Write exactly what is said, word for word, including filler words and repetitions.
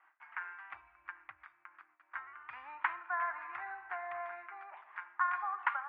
Thinking about you, baby. I'm on fire.